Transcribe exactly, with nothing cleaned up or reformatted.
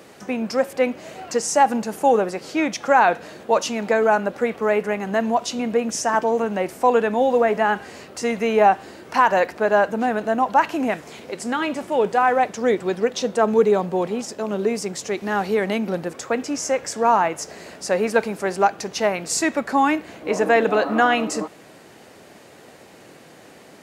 been drifting to seven to four. There was a huge crowd watching him go around the pre-parade ring and then watching him being saddled, and they'd followed him all the way down to the uh, paddock, but uh, at the moment they're not backing him. It's nine to four, direct route with Richard Dunwoody on board. He's on a losing streak now here in England of twenty-six rides, so he's looking for his luck to change. Super Coin is available at nine to